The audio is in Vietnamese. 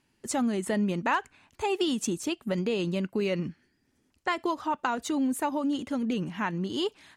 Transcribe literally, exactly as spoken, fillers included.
cho người dân miền Bắc thay vì chỉ trích vấn đề nhân quyền. Tại cuộc họp báo chung sau hội nghị thượng đỉnh Hàn Mỹ,